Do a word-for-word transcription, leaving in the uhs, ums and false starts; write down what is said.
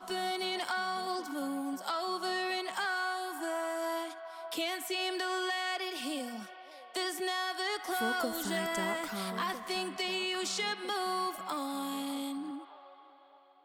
Opening old wounds over and over. Can't seem to let it heal. There's never closure. I think that you should move on.